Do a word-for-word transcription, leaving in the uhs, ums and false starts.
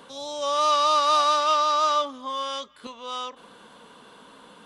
الله أكبر.